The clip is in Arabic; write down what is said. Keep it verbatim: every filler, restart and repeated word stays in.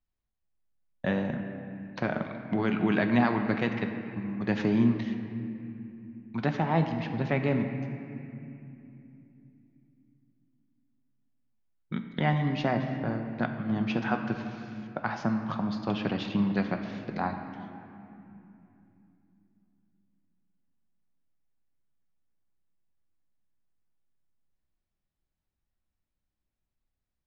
آه، ف وال- والأجنحة والباكات كانت مدافعين، مدافع عادي مش مدافع جامد. م- يعني مش عارف، آه، لا يعني مش هتحط في أحسن خمستاشر عشرين مدافع في العالم.